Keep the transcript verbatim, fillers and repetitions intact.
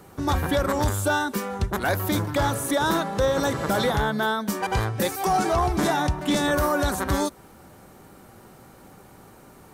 Mafia rusa, la eficacia de la italiana. De Colombia quiero la astucia.